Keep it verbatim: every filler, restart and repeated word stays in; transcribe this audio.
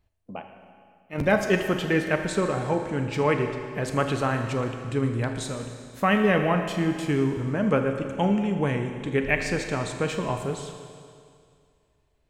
Bye. And that's it for today's episode. I hope you enjoyed it as much as I enjoyed doing the episode. Finally, I want you to remember that the only way to get access to our special offers